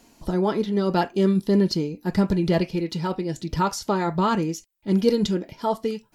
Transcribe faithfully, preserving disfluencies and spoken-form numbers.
I want you to know about Infinity, a company dedicated to helping us detoxify our bodies and get into a healthy,